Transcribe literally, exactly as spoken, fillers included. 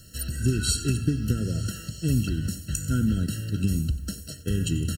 This is Big Brother. Angie, I'm Mike again. Angie,